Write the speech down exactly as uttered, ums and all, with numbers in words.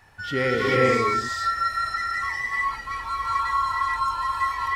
Jays.